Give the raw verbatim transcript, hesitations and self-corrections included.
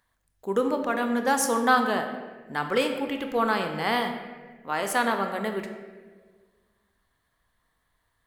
குடும்ப படம்னு தான் சொன்னாங்க. நம்மளையும் கூட்டிட்டு போனா என்ன? வயசானவங்கன்னு விடு.